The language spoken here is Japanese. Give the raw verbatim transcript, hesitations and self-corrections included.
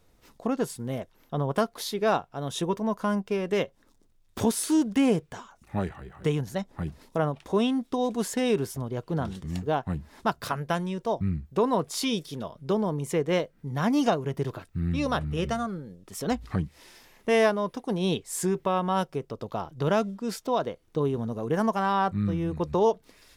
これですね、あの私があの仕事の関係でポスデータっていうんですね、はいはいはい、これあのポイントオブセールスの略なんですが、はい、まあ、簡単に言うと、うん、どの地域のどの店で何が売れてるかっていう、まあ、データなんですよね、はい、であの特にスーパーマーケットとかドラッグストアでどういうものが売れたのかなということを